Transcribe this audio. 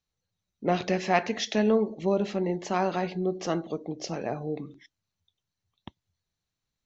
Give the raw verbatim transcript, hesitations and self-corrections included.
Nach der Fertigstellung wurde von den zahlreichen Nutzern Brückenzoll erhoben.